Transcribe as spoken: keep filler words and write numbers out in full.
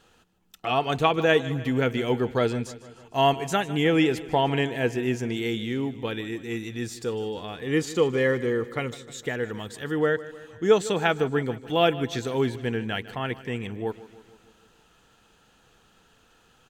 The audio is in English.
Um, on top of that, you do have the Ogre presence. Um, it's not nearly as prominent as it is in the A U, but it, it, it is still uh, it is still there. They're kind of scattered amongst everywhere. We also have the Ring of Blood, which has always been an iconic thing in War.